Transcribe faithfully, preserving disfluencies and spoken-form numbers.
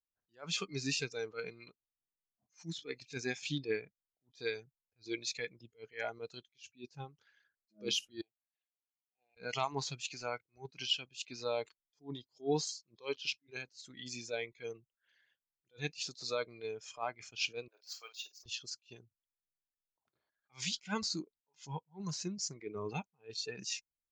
Ja, aber ich würde mir sicher sein, weil in Fußball gibt's ja sehr viele gute Persönlichkeiten, die bei Real Madrid gespielt haben. Zum Ja, das Beispiel, stimmt. äh, Ramos habe ich gesagt, Modric habe ich gesagt, Toni Kroos, 'n deutscher Spieler hättest du easy sein können. Dann hätte ich sozusagen 'ne Frage verschwendet. Das wollte ich jetzt nicht riskieren. Aber wie kamst du auf Ho Homer Simpson genau? Sag mal, ich äh, ich